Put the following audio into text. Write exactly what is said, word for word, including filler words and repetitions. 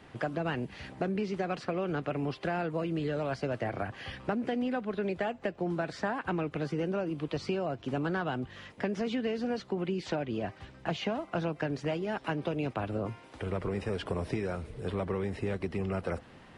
Al capdavant, vam visitar Barcelona per mostrar el bo i millor de la seva terra. Vam tenir l'oportunitat de conversar amb el president de la Diputació, a qui demanàvem que ens ajudés a descobrir Sòria. Això és el que ens deia Antonio Pardo. Es la provincia desconocida, es la provincia que tiene una atracción.